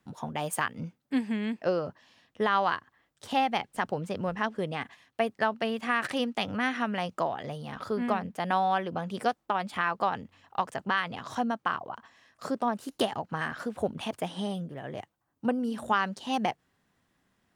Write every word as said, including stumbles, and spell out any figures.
ของไดสันเออเราอ่ะแค่แบบสระผมเสร็จม้วนผ้าผืนเนี่ยไปเราไปทาครีมแต่งหน้าทำอะไรก่อนอะไรเงี้ยคือก่อนจะนอนหรือบางทีก็ตอนเช้าก่อนออกจากบ้านเนี่ยค่อยมาเป่าอ่ะคือตอนที่แกะออกมาคือผมแทบจะแห้งอยู่แล้วเลยมันมีความแค่แบบ